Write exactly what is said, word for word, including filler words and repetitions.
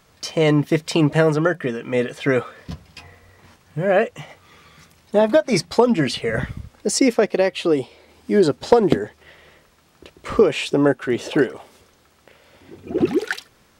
ten, fifteen pounds of mercury that made it through. Alright, now I've got these plungers here. Let's see if I could actually use a plunger to push the mercury through.